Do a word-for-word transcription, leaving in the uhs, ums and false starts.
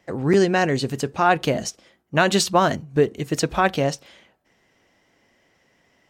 It really matters if it's a podcast, not just mine, but if it's a podcast,